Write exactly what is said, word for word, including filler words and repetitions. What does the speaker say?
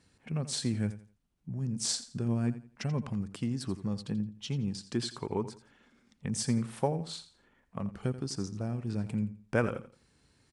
I do not see her wince, though I drum upon the keys with most ingenious discords, and sing false on purpose as loud as I can bellow.